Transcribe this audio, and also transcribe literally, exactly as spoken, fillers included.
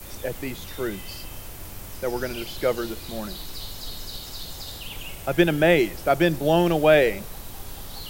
at these truths that we're going to discover this morning. I've been amazed. I've been blown away